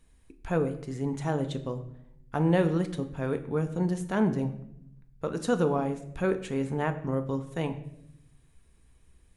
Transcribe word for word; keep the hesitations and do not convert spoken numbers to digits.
poet is intelligible, and no little poet worth understanding, but that otherwise poetry is an admirable thing.